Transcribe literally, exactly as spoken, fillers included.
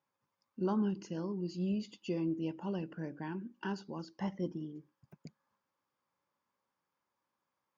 Lomotil was used during the Apollo program, as was pethidine.